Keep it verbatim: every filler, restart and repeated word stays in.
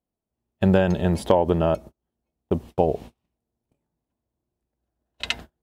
and then install the nut, the bolt.